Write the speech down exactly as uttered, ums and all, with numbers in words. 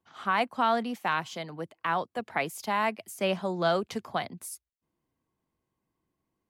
High quality fashion without the price tag. Say hello to Quince.